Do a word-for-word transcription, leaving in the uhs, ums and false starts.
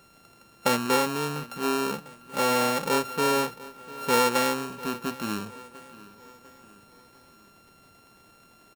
and learning through uh, also serendipity.